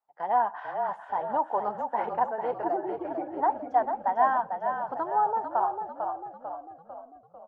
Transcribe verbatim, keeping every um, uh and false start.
だからはっさいのこの伝え方でとかなっちゃったら子供はなんか